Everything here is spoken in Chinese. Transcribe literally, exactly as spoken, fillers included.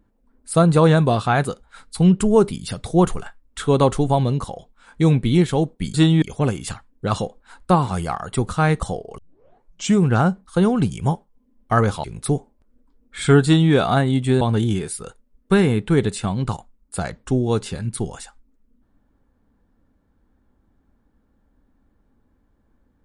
三角眼把孩子从桌底下拖出来，扯到厨房门口，用匕首比心比划了一下，然后大眼就开口了，竟然很有礼貌。二位好，请坐。史金月按依军方的意思，背对着强盗，在桌前坐下。